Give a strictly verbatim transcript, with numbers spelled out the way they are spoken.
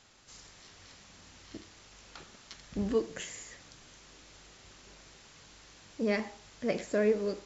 books ya like storybook